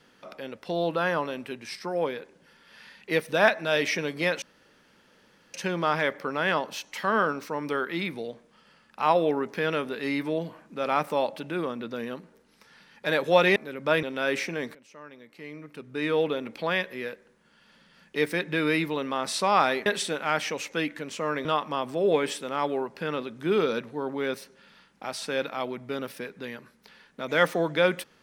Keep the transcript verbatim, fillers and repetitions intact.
and to pull down and to destroy it. If that nation against whom I have pronounced turn from their evil, I will repent of the evil that I thought to do unto them. And at what end that obey a nation and concerning a kingdom to build and to plant it, if it do evil in my sight, the instant I shall speak concerning not my voice, then I will repent of the good wherewith I said I would benefit them. Now therefore go to